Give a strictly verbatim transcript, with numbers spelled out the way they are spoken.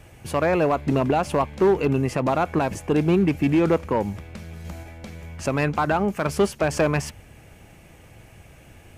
sore lewat lima belas waktu Indonesia Barat, live streaming di video dot com. Semen Padang versus P S M S